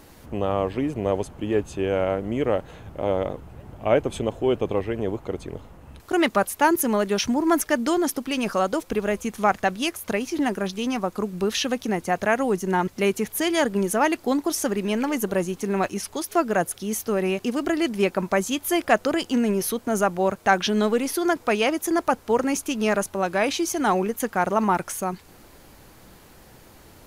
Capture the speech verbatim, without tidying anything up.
на жизнь, на восприятие мира, а это все находит отражение в их картинах. Кроме подстанции, молодежь Мурманска до наступления холодов превратит в арт-объект строительное ограждение вокруг бывшего кинотеатра «Родина». Для этих целей организовали конкурс современного изобразительного искусства «Городские истории» и выбрали две композиции, которые и нанесут на забор. Также новый рисунок появится на подпорной стене, располагающейся на улице Карла Маркса.